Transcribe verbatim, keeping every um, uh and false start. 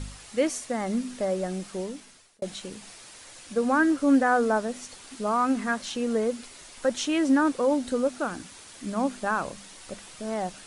"This then, fair young fool," said she, "the one whom thou lovest, long hath she lived, but she is not old to look on, nor foul, but fair